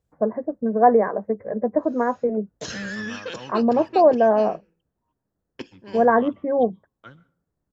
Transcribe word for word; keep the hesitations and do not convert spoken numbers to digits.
فالحصص مش غالية على فكرة. انت بتاخد معاه فين؟ انا على الاول كنت المنصة باخد ولا اونلاين. ولا على انا اليوتيوب؟